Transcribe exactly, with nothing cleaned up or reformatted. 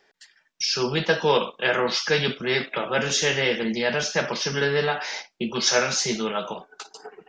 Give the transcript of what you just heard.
Zubietako errauskailu proiektua berriz ere geldiaraztea posible dela ikusarazi duelako.